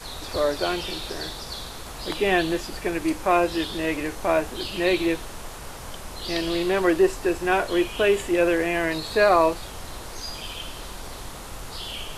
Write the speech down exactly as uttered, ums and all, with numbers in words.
as far as I'm concerned. Again, this is going to be positive, negative, positive, negative. And remember, this does not replace the other Aron cells.